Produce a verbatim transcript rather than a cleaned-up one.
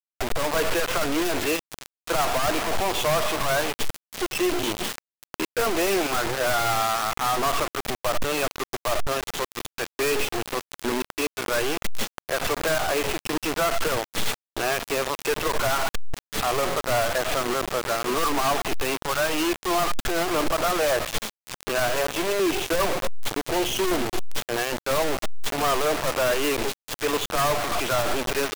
Então vai ter essa linha de trabalho que o consórcio vai seguir. E também a, a nossa preocupação e a preocupação de todos os prefeitos, de todos os municípios aí, é sobre a eficientização, né? Que é você trocar a lâmpada, essa lâmpada normal que tem por aí com a lâmpada L E D. É a, é a diminuição do consumo, né? Então, uma lâmpada aí, pelos cálculos que as empresas